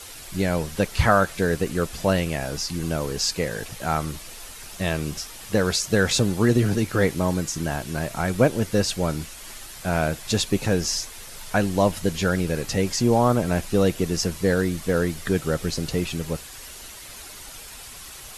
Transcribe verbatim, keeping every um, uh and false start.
you know, the character that you're playing as, you know, is scared. Um, and there was there are some really, really great moments in that. And I, I went with this one uh, just because I love the journey that it takes you on, and I feel like it is a very, very good representation of what